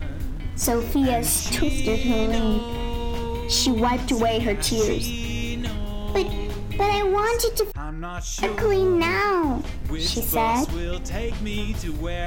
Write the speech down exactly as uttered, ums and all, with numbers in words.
Sophia's twisted her ring. She wiped away her tears. But, but I wanted to quickly now, she said.